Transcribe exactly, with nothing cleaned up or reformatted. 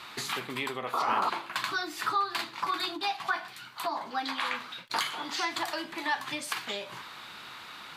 The computer got a fan. Because it can get quite hot when you, you try to open up this bit.